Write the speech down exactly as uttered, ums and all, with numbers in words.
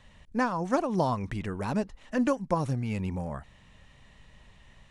Now run along, Peter Rabbit, and don't bother me any more.